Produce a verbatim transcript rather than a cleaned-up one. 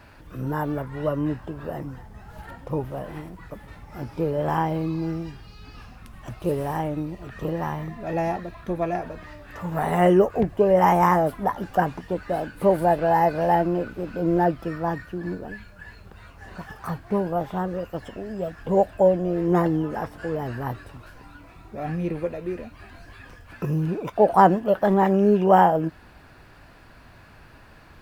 Mala bua mutu gani toba ate laini ate laini ate laini wala ba toba la ba toba lo uke la ya da ka ke toba la la ni ke na ke va tu ni ba ka toba sabe ka ya toko ni nan la skola va tu ya miru ba bira ko kan ke kan ni wa